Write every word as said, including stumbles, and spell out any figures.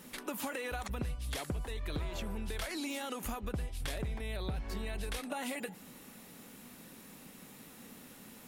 ਫੜੇ ਰੱਬ ਨੇ ਜੱਬ ਤੇ ਕਲੇਸ਼ ਹੁੰਦੇ ਵੈਲੀਆਂ ਨੂੰ ਫੱਬਦੇ ਡੈਰੀ ਨੇ ਇਲਾਚੀਆਂ ਚ ਦੰਦਾ ਹੇਠ